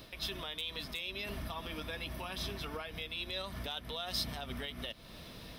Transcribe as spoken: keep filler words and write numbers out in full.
My name is Damien. Call me with any questions or write me an email. God bless. Have a great day.